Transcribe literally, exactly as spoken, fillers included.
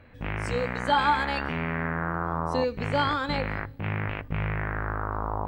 Supersonic, supersonic.